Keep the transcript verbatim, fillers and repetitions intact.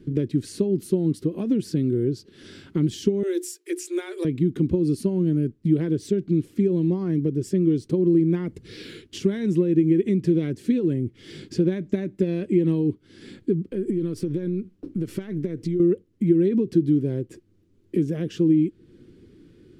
that you've sold songs to other singers, I'm sure it's it's not like you compose a song and it, you had a certain feel in mind, but the singer is totally not translating it into that feeling. So that that uh, you know, uh, you know. So then the fact that you're you're able to do that is actually